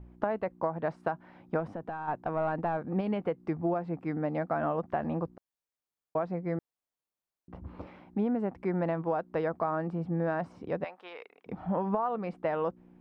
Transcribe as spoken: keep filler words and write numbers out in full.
taitekohdassa, jossa tämä tavallaan tämä menetetty vuosikymmen, joka on ollut tämä niin kuin vuosikymmen, viimeiset kymmenen vuotta, joka on siis myös jotenkin valmistellut